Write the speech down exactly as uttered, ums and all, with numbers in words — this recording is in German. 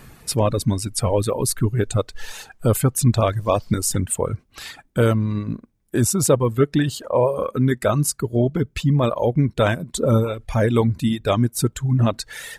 Zwar, dass man sie zu Hause auskuriert hat. Äh, vierzehn Tage warten ist sinnvoll. Ähm, Es ist aber wirklich äh, eine ganz grobe Pi mal Augen-Peilung, die damit zu tun hat,